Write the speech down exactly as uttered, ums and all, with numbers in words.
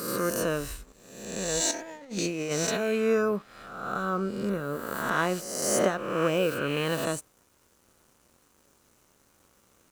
sort of, you know, you, um, you know, I've stepped away from manifesting.